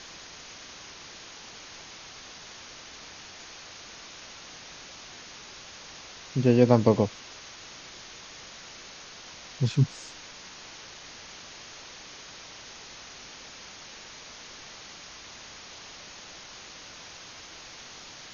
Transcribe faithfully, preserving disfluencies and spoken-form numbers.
Yo, yo tampoco.